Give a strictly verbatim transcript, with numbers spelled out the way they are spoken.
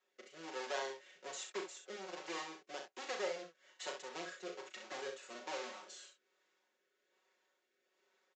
Het hier en daar een spits onderdeel, maar iedereen zat te wachten op de beurt van Boomans.